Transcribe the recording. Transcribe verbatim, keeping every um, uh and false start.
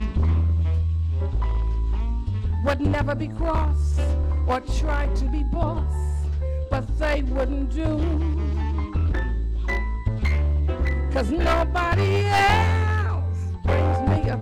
would never be cross or try to be boss, but they wouldn't do, 'cause nobody else brings me a